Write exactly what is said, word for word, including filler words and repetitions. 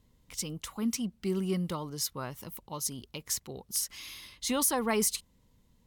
twenty billion dollars worth of Aussie exports. She also raised